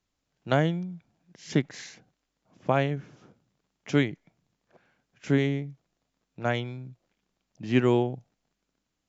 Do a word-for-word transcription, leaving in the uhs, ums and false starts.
nine six five three three nine zero